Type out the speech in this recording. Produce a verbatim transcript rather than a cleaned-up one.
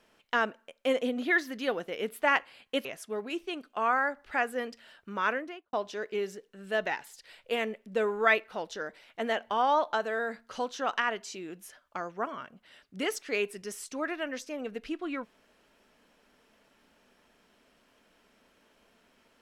Um, and, and here's the deal with it. It's that it's where we think our present modern day culture is the best and the right culture, and that all other cultural attitudes are wrong. This creates a distorted understanding of the people you're